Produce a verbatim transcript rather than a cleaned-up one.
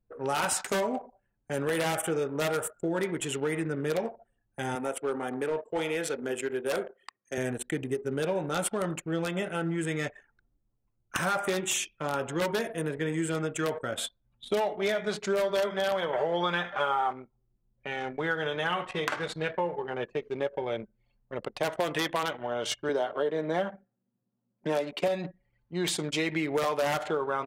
LASCO, and right after the letter forty, which is right in the middle, and that's where my middle point is. I've measured it out, and it's good to get the middle, and that's where I'm drilling it. I'm using a half inch uh, drill bit, and it's going to use it on the drill press. So we have this drilled out now. We have a hole in it, um, and we're going to now take this nipple. We're going to take the nipple and we're going to put Teflon tape on it, and we're going to screw that right in there. Now you can use some J B Weld after around